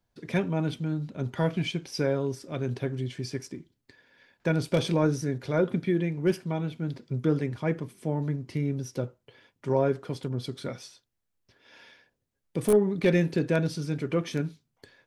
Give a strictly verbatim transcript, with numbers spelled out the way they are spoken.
account management, and partnership sales at Integrity three sixty. Dennis specializes in cloud computing, risk management, and building high-performing teams that drive customer success. Before we get into Dennis's introduction,